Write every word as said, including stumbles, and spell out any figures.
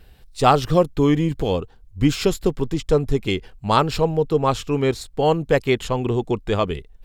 চাষঘর তৈরির পর বিশ্বস্ত প্রতিষ্ঠান থেকে মানসম্মত মাশরুমের স্পন প্যাকেট সংগ্রহ করতে হবে